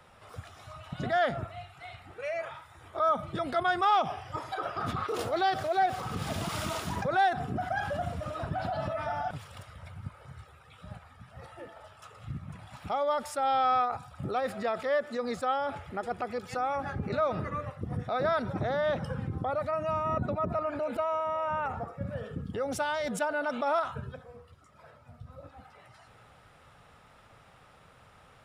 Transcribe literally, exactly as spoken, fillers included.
Sige. Oh, yung kamay mo. Ulit, ulit. Ulit. Hawak sa life jacket, yung isa nakatakip sa ilong. Ayan, eh para kang uh, tumatalon doon sa yung sa EDSA na nagbaha.